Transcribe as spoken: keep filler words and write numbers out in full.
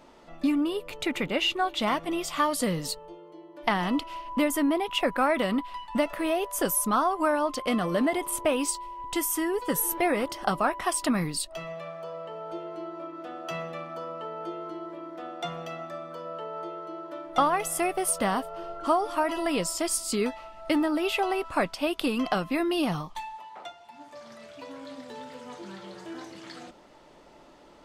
unique to traditional Japanese houses. And there's a miniature garden that creates a small world in a limited space to soothe the spirit of our customers. Our service staff wholeheartedly assists you in the leisurely partaking of your meal.